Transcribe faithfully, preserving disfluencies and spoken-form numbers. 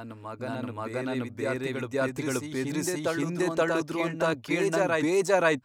ನನ್ನ ಮಗನ ಮಗನ ಬೇರೆ ವಿದ್ಯಾರ್ಥಿಗಳು ಬೆದರಿಸಿ ಹಿಂದೆ ತಳ್ಳಿದ್ರು ಅಂತ ಕೇಳಿ ಬೇಜಾರಾಯ್ತು.